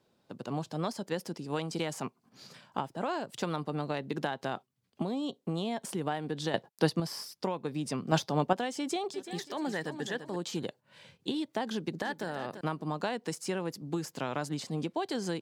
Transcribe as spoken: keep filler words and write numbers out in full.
потому что оно соответствует его интересам. А второе, в чем нам помогает Big Data, мы не сливаем бюджет. То есть мы строго видим, на что мы потратили деньги и что мы за этот бюджет получили. И также Big Data нам помогает тестировать быстро различные гипотезы